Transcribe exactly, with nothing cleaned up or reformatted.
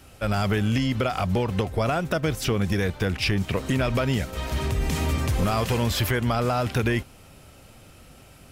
La nave Libra, a bordo quaranta persone dirette al centro in Albania. Un'auto non si ferma all'alta dei